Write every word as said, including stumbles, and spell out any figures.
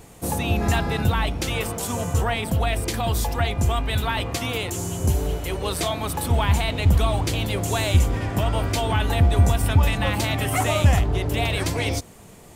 Seen nothing like this. Two brains, West Coast, straight bumping like this. It was almost two, I had to go anyway. But before I left, it was something I had to say. Your daddy rich.